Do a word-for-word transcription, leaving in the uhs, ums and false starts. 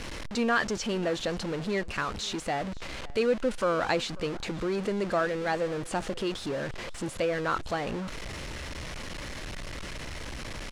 Do not detain those gentlemen here, Count, she said. They would prefer, I should think, to breathe in the garden rather than suffocate here, since they are not playing.